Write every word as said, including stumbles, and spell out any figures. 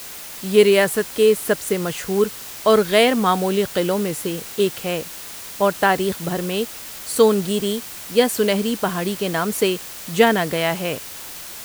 ये रियासत के सबसे मशहूर और गैर मामूली क़िलों में से एक है और तारीख़ भर में सोनगिरी या सुनहरी पहाड़ी के नाम से जाना गया है।